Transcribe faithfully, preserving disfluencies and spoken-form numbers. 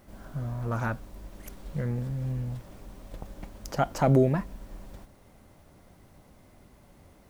อ๋อเหรอครับชาชาบูไหม